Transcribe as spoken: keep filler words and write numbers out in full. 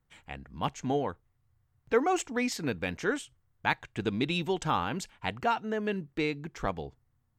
and much more. Their most recent adventures, back to the medieval times, had gotten them in big trouble.